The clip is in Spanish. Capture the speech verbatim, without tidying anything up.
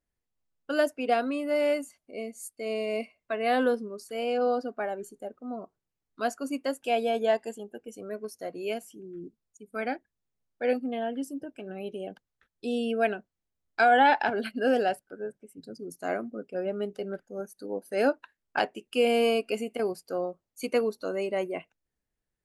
Pues, las pirámides, este, para ir a los museos o para visitar como más cositas que hay allá que siento que sí me gustaría si si fuera, pero en general yo siento que no iría. Y bueno, ahora hablando de las cosas que sí nos gustaron, porque obviamente no todo estuvo feo, ¿a ti qué qué sí te gustó? Sí te gustó de ir allá.